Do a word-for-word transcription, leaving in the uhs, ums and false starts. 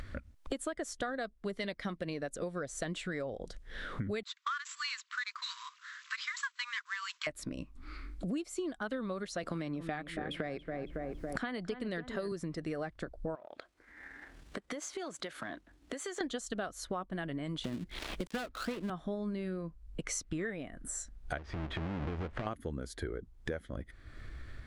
It's like a startup within a company that's over a century old, hmm. which honestly is pretty cool. But here's the thing that really gets me. We've seen other motorcycle manufacturers, right, right, right, right, kind of dipping their toes into the electric world. But this feels different. This isn't just about swapping out an engine. It's about creating a whole new experience. I see what you mean. There's a thoughtfulness to it, definitely.